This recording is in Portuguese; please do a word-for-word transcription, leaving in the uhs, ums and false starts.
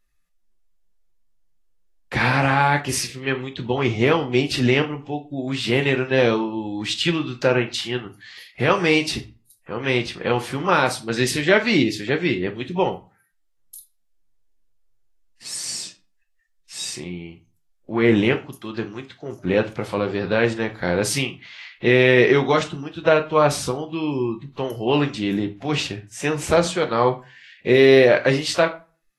Caraca, esse filme é muito bom e realmente lembra um pouco o gênero, né? O estilo do Tarantino. Realmente, realmente, é um filmaço, mas esse eu já vi, esse eu já vi, é muito bom. S- Sim. O elenco todo é muito completo, pra falar a verdade, né, cara? Assim, é, eu gosto muito da atuação do, do Tom Holland, ele, poxa, sensacional. É, a gente tá